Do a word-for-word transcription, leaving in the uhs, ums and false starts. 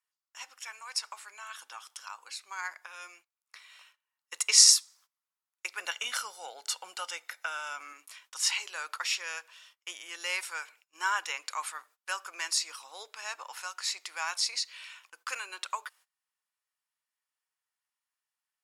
heb ik daar nooit zo over nagedacht trouwens. Maar um, het is... Ik ben daarin gerold, omdat ik... Um, dat is heel leuk als je in je leven nadenkt over welke mensen je geholpen hebben of welke situaties. Dan kunnen het ook